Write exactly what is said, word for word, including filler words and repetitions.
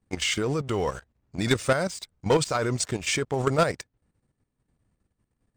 Shill Adore. Need it fast? Most items can ship overnight.